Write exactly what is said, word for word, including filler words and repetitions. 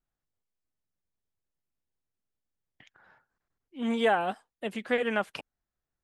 Yeah, if you create enough